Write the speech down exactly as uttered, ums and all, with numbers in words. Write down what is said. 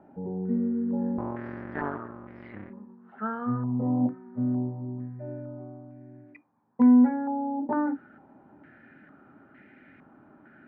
stop to fall.